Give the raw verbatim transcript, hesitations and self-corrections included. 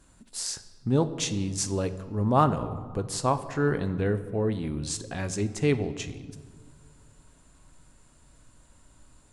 milk cheese like Romano, but softer and therefore used as a table cheese.